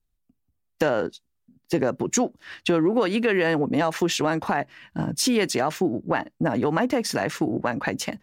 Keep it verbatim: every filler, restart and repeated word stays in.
的这个补助，就如果一个人我们要付十万块，呃，企业只要付五万，那由 Mytex 来付五万块钱。